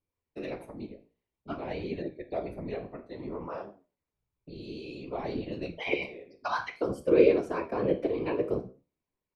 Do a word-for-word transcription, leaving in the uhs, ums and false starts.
de la familia. Y va a ir de que toda mi familia por parte de mi mamá. Y va a ir de que acaban de construir, o sea, acaban de terminar de construir.